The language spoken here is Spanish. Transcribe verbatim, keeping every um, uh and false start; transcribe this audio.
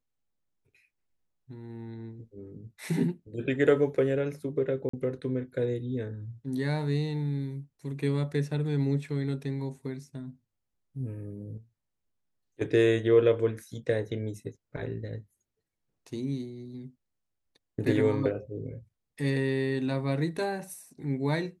Mm, Mm. Yo te quiero acompañar al súper a comprar tu mercadería. ya ven, porque va a pesarme mucho y no tengo fuerza. Mm, Yo te llevo las bolsitas en mis espaldas. Sí, Yo te llevo en pero brazos, güey. eh, las barritas Wild